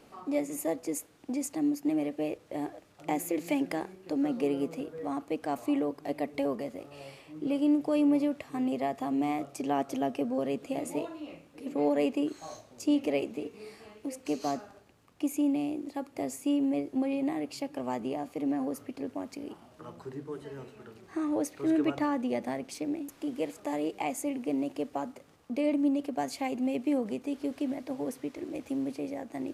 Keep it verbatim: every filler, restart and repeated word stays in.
जैसे सर जिस जिस टाइम उसने मेरे पे एसिड फेंका तो मैं गिर गई थी। वहाँ पे काफ़ी लोग इकट्ठे हो गए थे, लेकिन कोई मुझे उठा नहीं रहा था। मैं चिल्ला चिल्ला के बोल रही थी, ऐसे रो रही थी, चीख रही थी। उसके बाद किसी ने जबरदस्ती मुझे ना रिक्शा करवा दिया, फिर मैं हॉस्पिटल पहुंच गई। आप खुद ही पहुंच गए हॉस्पिटल? हाँ, हॉस्पिटल में बिठा दिया था रिक्शे में। कि गिरफ्तारी एसिड गिरने के बाद डेढ़ महीने के बाद शायद मैं भी हो गई थी, क्योंकि मैं तो हॉस्पिटल में थी, मुझे ज़्यादा नहीं